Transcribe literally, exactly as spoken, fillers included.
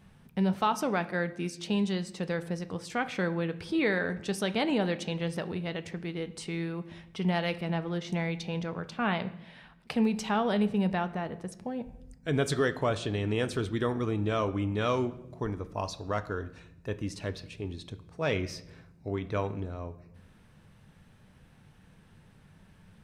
In the fossil record, these changes to their physical structure would appear just like any other changes that we had attributed to genetic and evolutionary change over time. Can we tell anything about that at this point? And that's a great question, and the answer is we don't really know. We know, according to the fossil record, that these types of changes took place. What we don't know